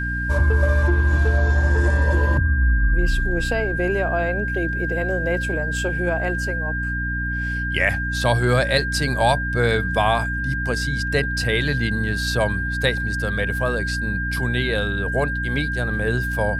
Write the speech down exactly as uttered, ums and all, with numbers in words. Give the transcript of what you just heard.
Hvis U S A vælger at angribe et andet NATO-land, så hører alting op. Ja, så hører alting op, øh, var lige præcis den talelinje, som statsminister Mette Frederiksen turnerede rundt i medierne med for